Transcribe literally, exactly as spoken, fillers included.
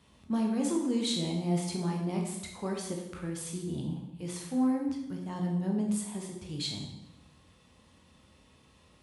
My resolution as to my next course of proceeding is formed without a moment's hesitation.